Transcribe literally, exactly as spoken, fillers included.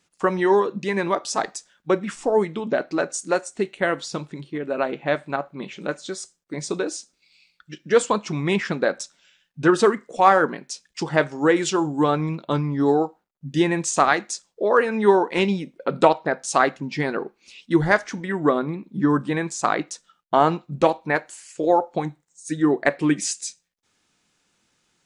from your D N N website. But before we do that, let's let's take care of something here that I have not mentioned. Let's just cancel this. Just want to mention that there's a requirement to have Razor running on your D N N site or in your any uh, .NET site in general. You have to be running your D N N site on .NET four point oh at least.